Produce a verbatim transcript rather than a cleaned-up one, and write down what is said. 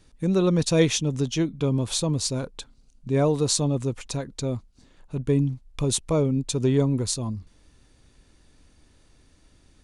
In the limitation of the Dukedom of Somerset, the elder son of the Protector had been postponed to the younger son.